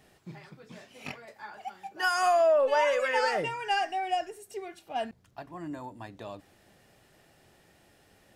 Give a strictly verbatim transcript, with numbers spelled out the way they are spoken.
Okay, unfortunately, I think we're out of time for that. No! no wait, wait, not, wait. No, we're not. No, we're not. This is too much fun. I'd want to know what my dog...